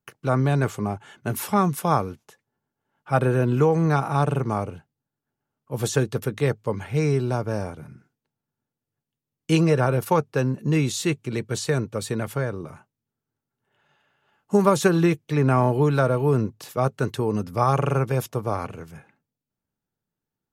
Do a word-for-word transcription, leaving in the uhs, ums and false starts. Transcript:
bland människorna, men framförallt hade den långa armar och försökte få grepp om hela världen. Ingrid hade fått en ny cykel i present av sina föräldrar. Hon var så lycklig när hon rullade runt vattentornet varv efter varv.